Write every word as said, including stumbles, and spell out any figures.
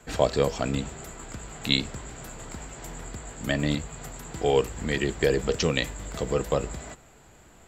फातिमा खानी की मैंने और मेरे प्यारे बच्चों ने कब्र पर